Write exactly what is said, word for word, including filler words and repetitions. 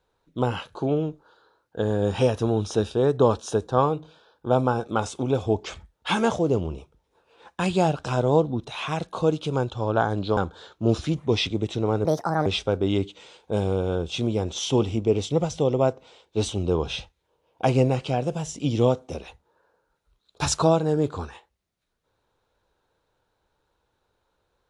محکوم، هیئت منصفه، دادستان و مسئول حکم، همه خودمونیم. اگر قرار بود هر کاری که من تا حالا انجامم مفید باشه که بتونه من به یک آرامش و به یک چی میگن صلحی برسونه، پس تا حالا باید رسونده باشه. اگر نکرده پس ایراد داره، پس کار نمیکنه.